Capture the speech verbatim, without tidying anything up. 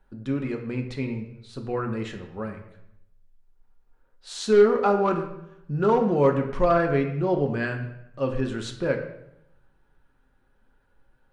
the duty of maintaining subordination of rank. Sir, I would no more deprive a nobleman of his respect